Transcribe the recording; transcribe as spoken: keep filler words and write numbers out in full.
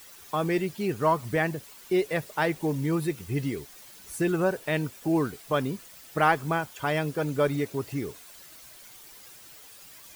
अमेरिकी rock band एएफआईको music video silver and cold पनि प्रागमा छायाङ्कन गरिएको थियो।